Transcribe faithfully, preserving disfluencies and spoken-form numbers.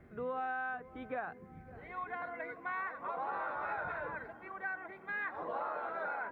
dua, tiga. Setiudarul hikmah.